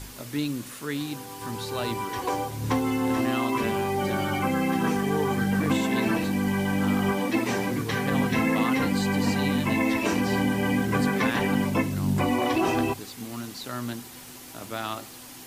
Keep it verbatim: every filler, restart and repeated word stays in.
of being freed from slavery, and how that uh, before were Christians, uh, we were held in bondage to sin and to its, to its path. You know, like this morning's sermon about